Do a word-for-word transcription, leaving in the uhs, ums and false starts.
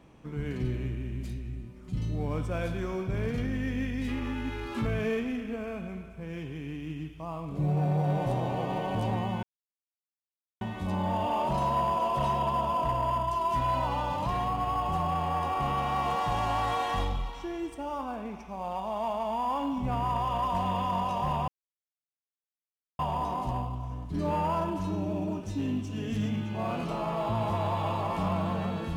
泪，我在流泪，没人陪伴我。谁在徜徉？远处轻轻传来。